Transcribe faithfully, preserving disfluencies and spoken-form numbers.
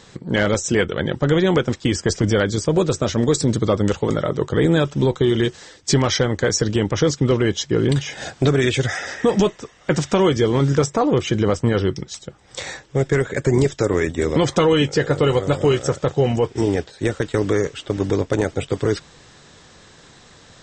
расследования. Поговорим об этом в киевской студии «Радио Свобода» с нашим гостем, депутатом Верховной Рады Украины от блока Юлии Тимошенко, Сергеем Пашинским. Добрый вечер, Сергей Владимирович. Добрый вечер. Ну, вот это второе дело. Оно это стало вообще для вас неожиданностью? Ну, во-первых, это не второе дело. Ну, второе, те, которые вот находятся в таком вот... Нет, я хотел бы, чтобы было понятно, что происходит.